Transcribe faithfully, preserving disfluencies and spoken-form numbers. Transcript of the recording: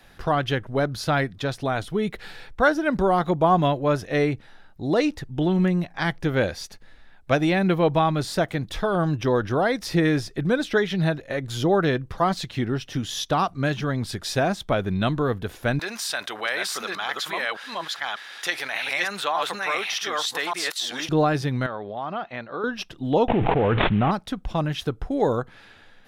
Project website just last week, President Barack Obama was a late-blooming activist. By the end of Obama's second term, George writes, his administration had exhorted prosecutors to stop measuring success by the number of defendants sent away for the maximum, taking a hands-off approach to states legalizing marijuana, and urged local courts not to punish the poor